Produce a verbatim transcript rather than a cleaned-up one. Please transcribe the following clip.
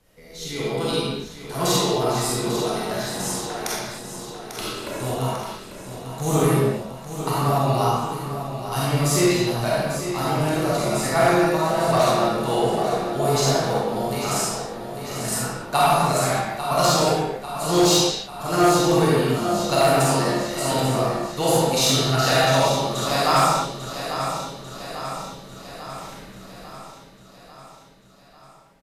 資料をもとに楽しくお話しすることができたします。どうかゴールデンアンバーがアニメの聖地になったり、アニメの人たちが世界中で学ぶ場所になることを応援したいと思っています。皆さん頑張ってください。私もそのうち必ずゴールデンに伺いますので、その時はどうぞ一緒に話し合いましょう。よろしくお願いします。